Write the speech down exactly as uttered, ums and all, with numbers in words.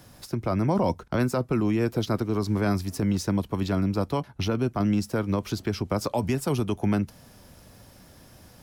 z tym planem o rok. A więc apeluję, też dlatego rozmawiałem z wiceministrem odpowiedzialnym za to, żeby pan minister no, przyspieszył pracę. Obiecał, że dokument